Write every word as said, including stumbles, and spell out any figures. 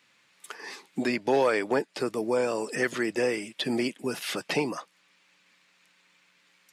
The boy went to the well every day to meet with Fatima.